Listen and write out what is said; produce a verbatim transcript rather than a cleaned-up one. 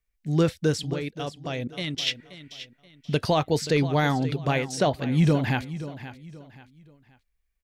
lift this weight up by an inch, the clock will stay wound by itself, and you don't have to.